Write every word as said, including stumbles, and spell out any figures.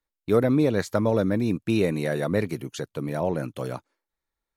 joiden mielestä me olemme niin pieniä ja merkityksettömiä olentoja,